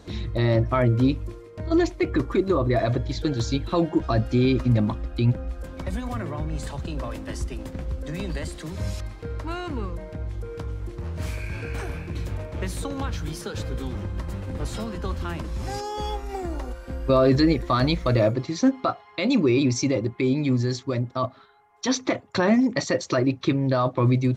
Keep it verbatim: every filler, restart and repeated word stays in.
and R and D. So let's take a quick look of their advertisement to see how good are they in their marketing. Everyone around me is talking about investing. Do you invest too? Moo. There's so much research to do, but so little time. Well, isn't it funny for the advertisement? But anyway, you see that the paying users went up. Just that client assets slightly came down, probably due